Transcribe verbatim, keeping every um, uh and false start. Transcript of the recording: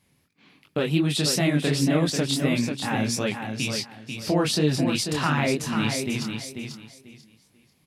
But he was just but saying was that there's no such no thing such as like, as these, like these forces and these tides and these, these, these, these, these